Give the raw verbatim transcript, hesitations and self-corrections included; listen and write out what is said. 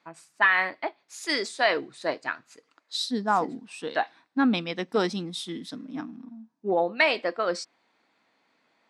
三哎四岁五岁这样子，四到五岁。对，那妹妹的个性是什么样呢？我妹的个性，